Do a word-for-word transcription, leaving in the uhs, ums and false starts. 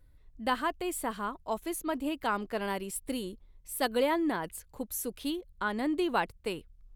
दहा ते सहा ऑफिसमध्ये काम करणारी स्त्री सगळ्यांनाच खूप सुखी आनंदी वाटते.